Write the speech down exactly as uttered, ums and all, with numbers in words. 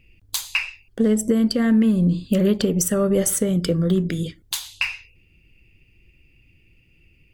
Pulezidenti Amin yaleeta ebisabo bya ssente mu Libya.